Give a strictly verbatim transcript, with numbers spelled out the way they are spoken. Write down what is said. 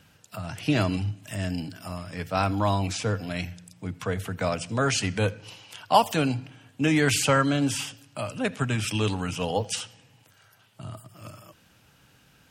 uh, him. And uh, if I'm wrong, certainly we pray for God's mercy. But often New Year's sermons, uh, they produce little results. Uh,